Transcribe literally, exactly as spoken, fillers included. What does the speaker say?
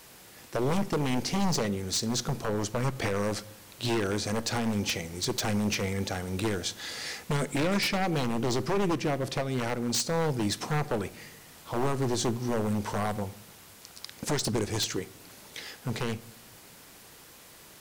The link that maintains N unison is composed by a pair of gears and a timing chain. These are timing chain and timing gears. Now, your shop manual does a pretty good job of telling you how to install these properly. However, there's a growing problem. First, a bit of history. Okay.